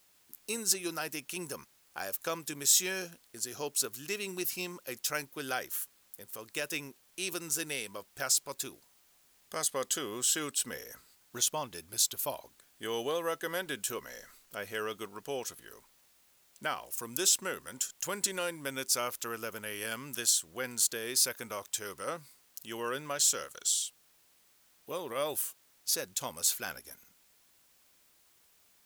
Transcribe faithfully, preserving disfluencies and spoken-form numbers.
in the United Kingdom. I have come to Monsieur in the hopes of living with him a tranquil life, and forgetting even the name of Passepartout." "Passepartout suits me," responded Mister Fogg. "You're well recommended to me. I hear a good report of you. Now, from this moment, twenty-nine minutes after eleven a m this Wednesday, second October, you are in my service." "Well, Ralph," said Thomas Flanagan,